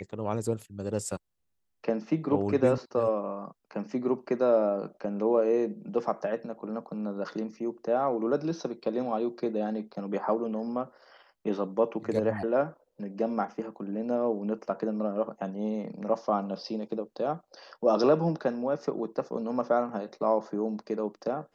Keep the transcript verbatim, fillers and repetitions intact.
كانوا معانا زمان في المدرسة كان في جروب او كده يا البنت. اسطى كان في جروب كده كان اللي هو ايه الدفعه بتاعتنا كلنا كنا داخلين فيه وبتاع والولاد لسه بيتكلموا عليه وكده يعني كانوا بيحاولوا ان هم يظبطوا كده نتجمع. رحله نتجمع فيها كلنا ونطلع كده نر- يعني ايه نرفع عن نفسينا كده وبتاع واغلبهم كان موافق واتفقوا ان هم فعلا هيطلعوا في يوم كده وبتاع